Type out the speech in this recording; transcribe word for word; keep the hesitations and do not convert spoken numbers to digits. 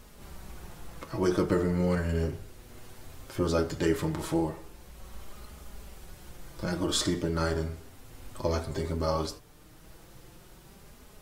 I wake up every morning and it feels like the day from before. Then I go to sleep at night and all I can think about is